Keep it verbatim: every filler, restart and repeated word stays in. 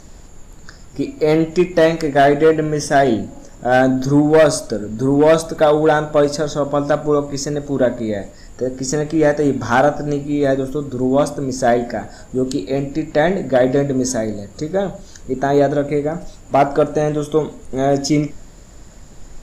कि anti tank guided missile Dhruvastra Dhruvastra का उड़ान परीक्षण सफलतापूर्वक किसी ने पूरा किया है, तो किसी ने किया है तो ये भारत ने किया है दोस्तों ध्रुवस्त्र मिसाइल का, जो कि एंटी टैंक गाइडेड मिसाइल है। ठीक है, इतना याद रखिएगा। बात करते हैं दोस्तों चीन